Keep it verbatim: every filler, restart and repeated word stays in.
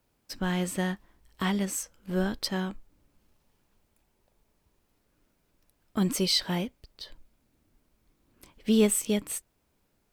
beziehungsweise alles Wörter. Und sie schreibt, wie es jetzt